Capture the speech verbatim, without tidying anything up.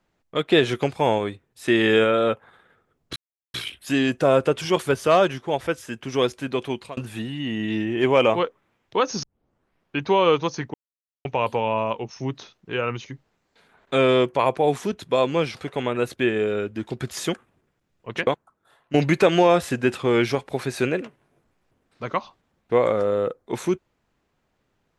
Ok, je comprends, oui. C'est, euh, c'est, t'as, t'as toujours fait ça, et du coup, en fait, c'est toujours resté dans ton train de vie, et, et voilà. Ouais. Ouais, c'est ça. Et toi, euh, toi, c'est quoi par rapport à- au foot et à la muscu? Euh, par rapport au foot, bah moi, je fais comme un aspect euh, de compétition, tu Ok, vois. Mon but à moi, c'est d'être euh, joueur professionnel, d'accord. tu vois. Euh, au foot,